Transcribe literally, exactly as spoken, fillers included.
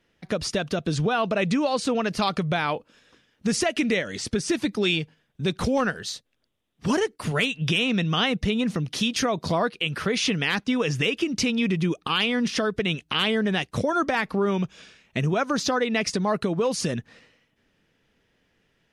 Backup stepped up as well, but I do also want to talk about the secondary, specifically the corners. What a great game, in my opinion, from Kei'Trel Clark and Christian Matthew as they continue to do iron sharpening iron in that cornerback room. And whoever's starting next to Marco Wilson,